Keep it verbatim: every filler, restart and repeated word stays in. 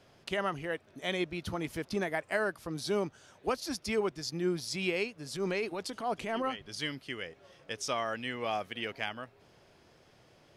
Camera, I'm here at N A B twenty fifteen. I got Eric from Zoom. What's this deal with this new Z eight, the Zoom eight? What's it called, camera? Q eight, the Zoom Q eight. It's our new uh, video camera.